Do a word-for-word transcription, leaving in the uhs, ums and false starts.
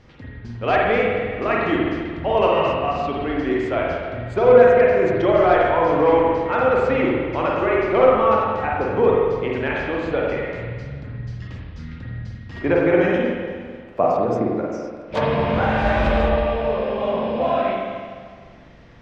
Like me, like you, all of us are supremely excited. So let's get this joyride on the road. I want to see you on a twenty-third March at the Booth International Circuit. Did I forget to mention? Fasten your seatbelts.